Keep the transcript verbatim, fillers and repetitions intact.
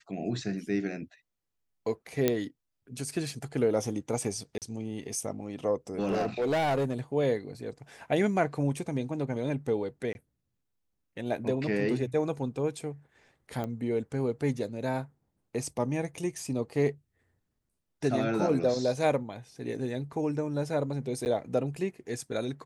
como, uy, se siente diferente. Ok, yo es que yo siento que lo de las elitras es, es muy, está muy roto de poder Volar. volar en el juego, ¿cierto? A mí me marcó mucho también cuando cambiaron el PvP. En la, de Ok, uno punto siete a uno punto ocho cambió el PvP y ya no era spamear clics, sino que tenían saber cooldown las darlos. armas. Sería, tenían cooldown las armas, entonces era dar un clic, esperar el